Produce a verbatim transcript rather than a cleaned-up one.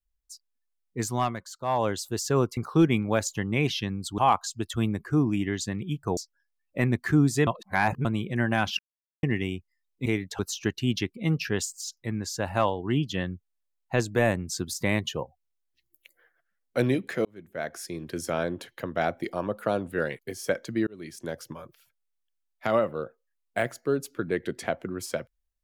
Islamic scholars facilitate, including Western nations, with talks between the coup leaders and ECOWAS and the coup's impact on the international community with strategic interests in the Sahel region has been substantial. A new COVID vaccine designed to combat the Omicron variant is set to be released next month. However, experts predict a tepid reception